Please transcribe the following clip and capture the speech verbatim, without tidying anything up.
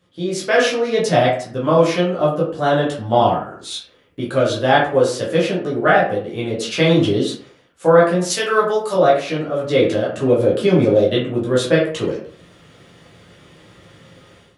He especially attacked the motion of the planet Mars, because that was sufficiently rapid in its changes for a considerable collection of data to have accumulated with respect to it.